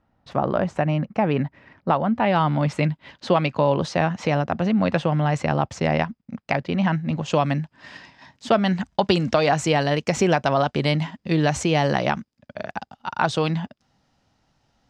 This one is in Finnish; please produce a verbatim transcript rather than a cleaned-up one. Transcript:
Yhdysvalloissa, niin kävin lauantai-aamuisin Suomi-koulussa ja siellä tapasin muita suomalaisia lapsia ja käytiin ihan niin kuin Suomen, Suomen opintoja siellä. Eli sillä tavalla pidin yllä siellä ja asuin